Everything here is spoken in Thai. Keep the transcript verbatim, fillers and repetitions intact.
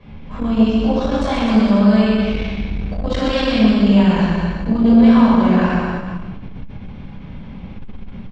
เฮ้ยกูเข้าใจมึงนะเว้ยกูช่วยยังไงมึงดีอะกูนึกไม่ออกเลยอะ